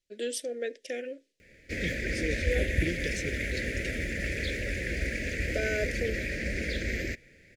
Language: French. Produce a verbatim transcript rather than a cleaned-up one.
deux cents mètres carrés. Vous avez combien de personnes dans deux cents mètres carrés? Bah, trente.